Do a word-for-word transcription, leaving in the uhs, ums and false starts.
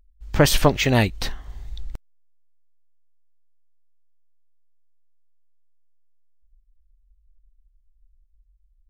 press function eight.